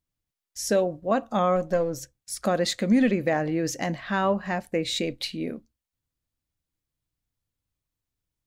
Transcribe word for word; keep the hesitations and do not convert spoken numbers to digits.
So what are those Scottish community values and how have they shaped you?